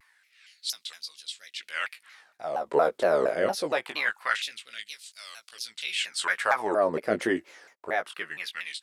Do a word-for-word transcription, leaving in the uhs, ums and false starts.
Sometimes I'll just write you back. Uh, but uh, I also like to hear questions when I give uh, presentations, so I travel around the country, perhaps giving as many